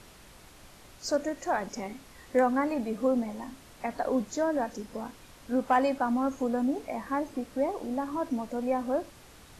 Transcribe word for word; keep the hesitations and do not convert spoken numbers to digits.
চতুৰ্থ অধ্যায় ৰঙালী বিহুৰ মেলা এটা উজ্জ্বল ৰাতিপুৱা ৰূপালী পামৰ ফুলনিত এহাল শিশুৱে উলাহত মতলীয়া হৈ